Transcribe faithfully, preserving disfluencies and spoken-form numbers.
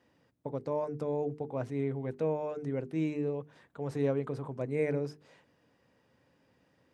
Un poco tonto, un poco así juguetón, divertido, cómo se lleva bien con sus compañeros.